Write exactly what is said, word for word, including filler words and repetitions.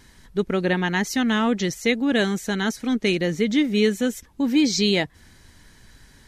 Do Programa Nacional de Segurança nas Fronteiras e Divisas, o Vigia.